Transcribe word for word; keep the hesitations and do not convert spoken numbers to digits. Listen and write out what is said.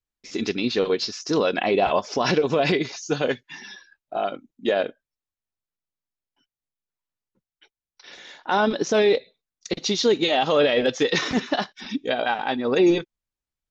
to Indonesia, which is still an eight hour flight away. So um, yeah. Um, so it's usually, yeah, holiday, that's it. Yeah, annual leave.